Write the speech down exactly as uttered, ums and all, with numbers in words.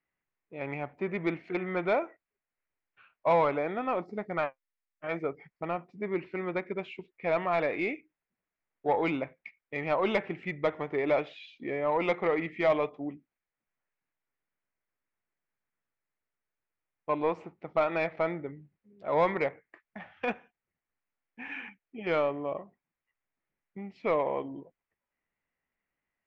يعني هبتدي بالفيلم ده. اه لان انا قلت لك انا عايز اضحك، فانا هبتدي بالفيلم ده كده اشوف الكلام على ايه واقول لك. يعني هقول لك الفيدباك ما تقلقش، يعني هقول لك رأيي فيه على طول. خلاص اتفقنا يا فندم، اوامرك. يلا، ان شاء الله.